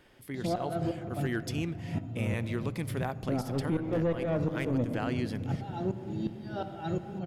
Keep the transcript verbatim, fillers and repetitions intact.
for yourself or for your team, and you're looking for that place to turn that might align with the values and